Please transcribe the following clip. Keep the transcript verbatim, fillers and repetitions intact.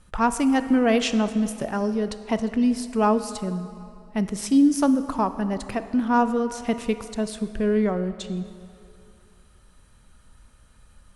Passing admiration of Mister Elliot had at least roused him, and the scenes on the cob and at Captain Harville's had fixed her superiority.